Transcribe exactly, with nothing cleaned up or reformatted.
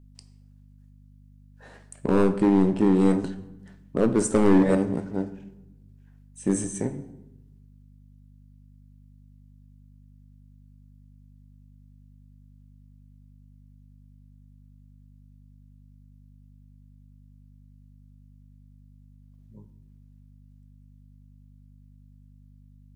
Oh, qué bien, qué bien. No, pues está muy bien. Ajá. Sí, sí, sí.